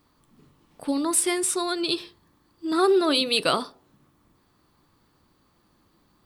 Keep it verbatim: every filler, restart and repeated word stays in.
この戦争に何の意味が？